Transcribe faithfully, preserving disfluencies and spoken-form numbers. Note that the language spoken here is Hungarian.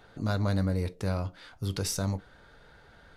már majdnem elérte a, az utasszámok